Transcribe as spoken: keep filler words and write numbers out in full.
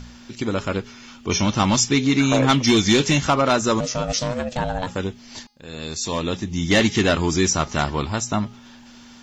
که بالاخره با شما تماس بگیریم، هم جزئیات این خبر از زبان شما بشنویم، هم که بالاخره سوالات دیگری که در حوزه ثبت احوال هستم